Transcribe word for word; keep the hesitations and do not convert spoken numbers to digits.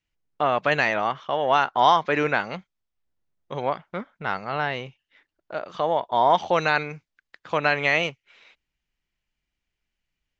เออไปไหนเหรอเขาบอกว่าอ๋อไปดูหนังผมว่าฮะหนังอะไรเออเขาบอกอ๋อโคนันโคนันไง